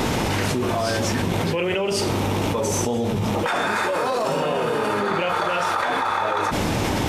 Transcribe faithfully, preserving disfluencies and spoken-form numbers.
Two eyes. So what do we notice? Bubble. Bubble.